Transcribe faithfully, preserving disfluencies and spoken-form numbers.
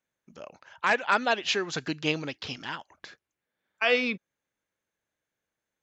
though. I, I'm not sure it was a good game when it came out. I